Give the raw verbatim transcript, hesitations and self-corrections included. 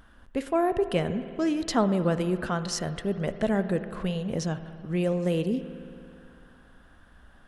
Before I begin, will you tell me whether you condescend to admit that our good queen is a real lady?